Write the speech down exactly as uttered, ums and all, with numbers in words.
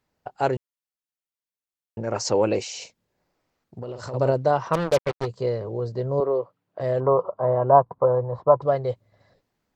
رسولی شي. بل خبره دا هم ده پکې کې اوس د نورو ایالو ایالات په نسبت باندې